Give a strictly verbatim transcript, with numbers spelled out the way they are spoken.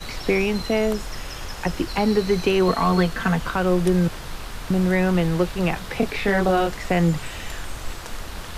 experiences. At the end of the day, we're all like kind of cuddled in the room and looking at picture books, and